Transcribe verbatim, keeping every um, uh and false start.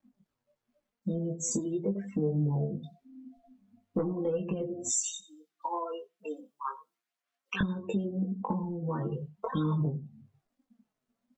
熱子的父母，用你嘅慈愛憐憫加添安慰他們。